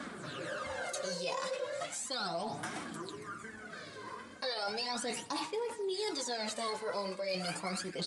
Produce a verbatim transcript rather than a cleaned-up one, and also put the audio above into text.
Yeah, so, I don't know, Mia's like, I feel like Mia deserves to have her own brand new car seat this